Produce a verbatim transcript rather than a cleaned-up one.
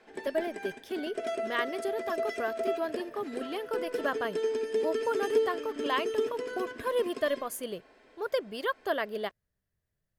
ଯେତେବେଳେ ଦେଖିଲି ମ୍ୟାନେଜର ତାଙ୍କ ପ୍ରତିଦ୍ୱନ୍ଦ୍ୱୀଙ୍କ ମୂଲ୍ୟାଙ୍କ ଦେଖିବା ପାଇଁ ଗୋପନରେ ତାଙ୍କ କ୍ଲାଏଣ୍ଟଙ୍କ କୋଠରୀ ଭିତରେ ପଶିଲେ, ମୋତେ ବିରକ୍ତ ଲାଗିଲା।